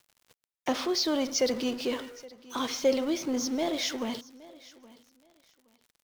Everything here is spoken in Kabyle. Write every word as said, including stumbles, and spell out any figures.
Afus ur ittergigi, ɣef talwit nezmer icwal.